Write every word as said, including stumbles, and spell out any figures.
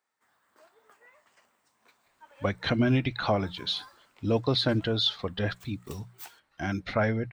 By community colleges, local centers for deaf people, and private